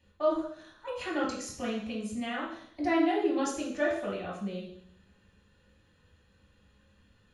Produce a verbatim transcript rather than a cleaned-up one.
Oh, I cannot explain things now, and I know you must think dreadfully of me.